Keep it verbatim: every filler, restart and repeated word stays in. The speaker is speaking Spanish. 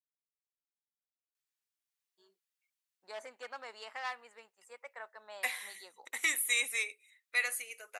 Yo sintiéndome vieja a mis veintisiete, creo que me, me llegó. Sí, sí, pero sí, total.